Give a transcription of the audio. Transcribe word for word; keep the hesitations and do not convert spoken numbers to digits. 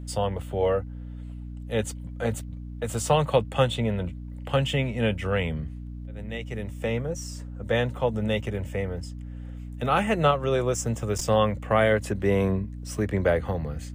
song before. It's it's it's a song called Punching in the Punching in a Dream by The Naked and Famous, a band called The Naked and Famous. And I had not really listened to the song prior to being sleeping bag homeless.